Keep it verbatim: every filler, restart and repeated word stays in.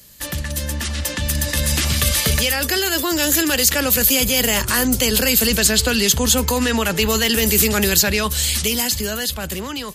Y el alcalde de Juan Ángel Mariscal ofrecía ayer ante el rey Felipe sexto el discurso conmemorativo del veinticinco aniversario de las ciudades patrimonio.